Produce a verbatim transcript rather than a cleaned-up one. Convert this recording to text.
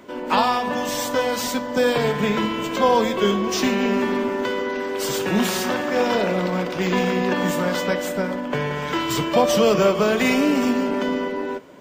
August e septembri trojtë ushim, se spusë në klirë, ty zmesh tekstem, започва да вали.